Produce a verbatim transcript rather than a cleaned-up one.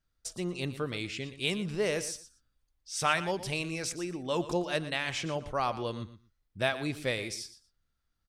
information in this simultaneously local and national problem that we face